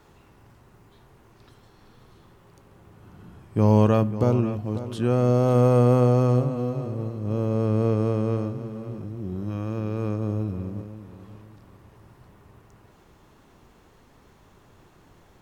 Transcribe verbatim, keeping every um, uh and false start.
يا رب الحجة